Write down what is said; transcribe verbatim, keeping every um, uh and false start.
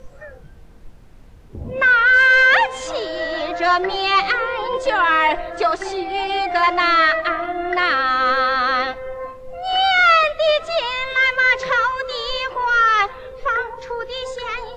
拿起这面卷儿就许个难难，念的进来嘛，愁的欢，放出的闲